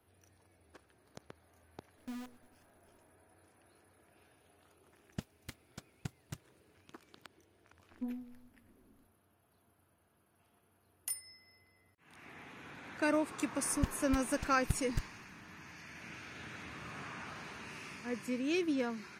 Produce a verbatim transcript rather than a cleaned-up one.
Коровки пасутся на закате, а деревья